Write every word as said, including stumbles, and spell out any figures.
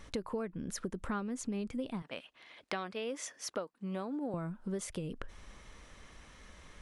In accordance with the promise made to the Abbé, Dantes spoke no more of escape.